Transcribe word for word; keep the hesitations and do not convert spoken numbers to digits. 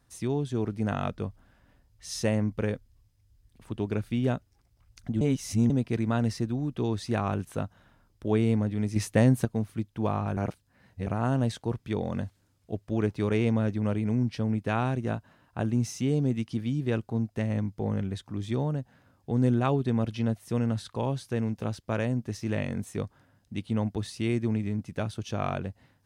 e ordinato, sempre fotografia di un insieme che rimane seduto o si alza, poema di un'esistenza conflittuale, rana e scorpione, oppure teorema di una rinuncia unitaria all'insieme di chi vive al contempo nell'esclusione o nell'autoemarginazione nascosta in un trasparente silenzio, di chi non possiede un'identità sociale,